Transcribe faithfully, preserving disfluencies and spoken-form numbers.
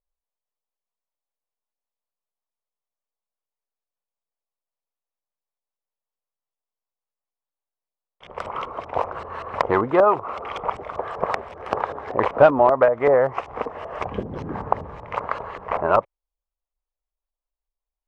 Here we go. There's Petmore back there. And up.